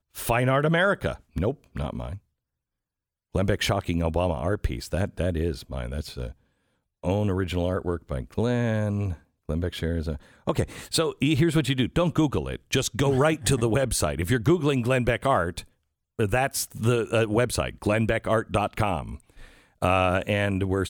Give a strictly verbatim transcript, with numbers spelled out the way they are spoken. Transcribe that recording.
Fine Art America. Nope, not mine. Glenn Beck Shocking Obama Art Piece. That That is mine. That's a own original artwork by Glenn. Glenn Beck shares. A, okay, so here's what you do. Don't Google it. Just go right to the website. If you're Googling Glenn Beck Art, that's the uh, website, glenn beck art dot com. Uh, and we're